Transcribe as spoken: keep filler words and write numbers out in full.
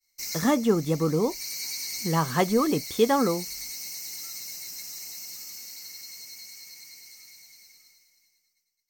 Radio Diabolo, la radio les pieds dans l'eau.